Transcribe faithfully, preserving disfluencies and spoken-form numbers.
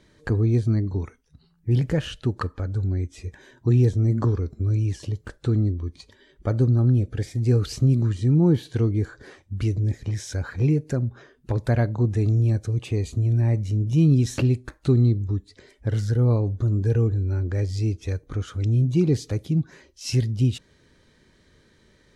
к уездный город. Велика штука, подумаете, уездный город, но если кто-нибудь, подобно мне, просидел в снегу зимой в строгих бедных лесах летом, полтора года не отлучаясь ни на один день, если кто-нибудь разрывал бандероль на газете от прошлой недели с таким сердечным